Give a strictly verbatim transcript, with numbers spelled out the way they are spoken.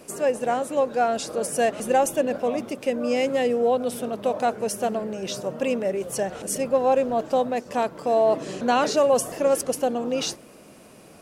Sve iz razloga što se zdravstvene politike mijenjaju u odnosu na to kako je stanovništvo. Primjerice, svi govorimo o tome kako, nažalost, hrvatsko stanovništvo